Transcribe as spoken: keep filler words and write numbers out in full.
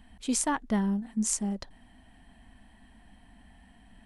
She sat down and said,